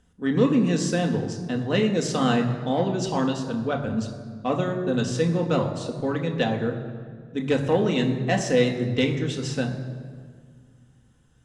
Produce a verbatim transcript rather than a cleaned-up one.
Removing his sandals and laying aside all of his harness and weapons, other than a single belt supporting a dagger, the Gatholian essayed the dangerous ascent.